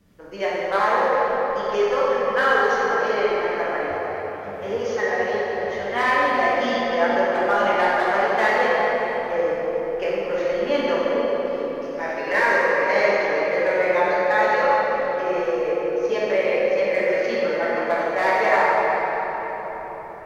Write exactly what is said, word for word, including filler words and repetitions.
Los días de paro y que todo nada de esa manera en nuestra país. Esa es la ley institucional y aquí quedando reclamado en la Carta Paritaria, eh, que es un procedimiento arreglado de ley, de lo reglamentario, eh, siempre, siempre lo decimos, la Carta Paritaria